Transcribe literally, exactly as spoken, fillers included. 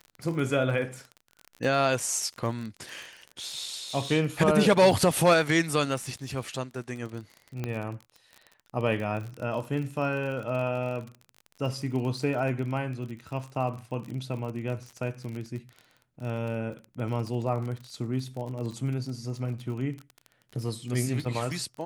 Tut mir sehr leid. Ja, es kommt. Auf jeden Fall. Hätte ich aber auch davor erwähnen sollen, dass ich nicht auf Stand der Dinge bin. Ja, aber egal. Äh, auf jeden Fall, äh, dass die Gorosei allgemein so die Kraft haben, von Imsama die ganze Zeit so mäßig, äh, wenn man so sagen möchte, zu respawnen. Also zumindest ist das meine Theorie. Dass das wegen Imsama ist.